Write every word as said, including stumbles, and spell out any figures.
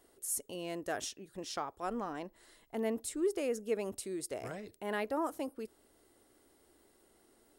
and uh, sh- you can shop online. And then Tuesday is Giving Tuesday. Right. And I don't think we